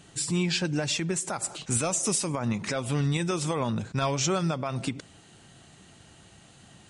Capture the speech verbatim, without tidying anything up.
korzystniejsze dla siebie stawki. Zastosowanie klauzul niedozwolonych nałożyłem na banki